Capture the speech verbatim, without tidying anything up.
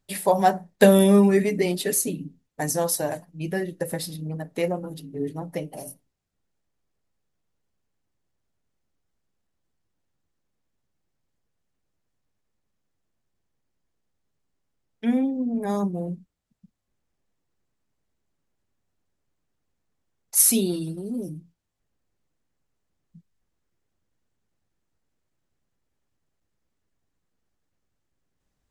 de forma tão evidente assim. Mas, nossa, a comida da festa junina, pelo amor de Deus, não tem como. Hum, amo. Sim.